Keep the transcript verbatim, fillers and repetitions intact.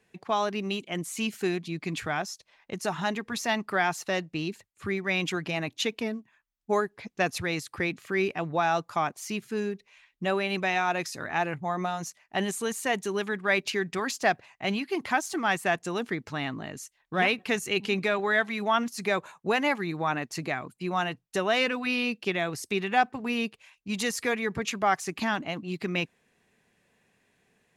quality meat and seafood you can trust. It's one hundred percent grass-fed beef, free-range organic chicken, pork that's raised crate-free, and wild-caught seafood. No antibiotics or added hormones. And as Liz said, delivered right to your doorstep. And you can customize that delivery plan, Liz, right? Because it can go wherever you want it to go, whenever you want it to go. If you want to delay it a week, you know, speed it up a week, you just go to your ButcherBox account and you can make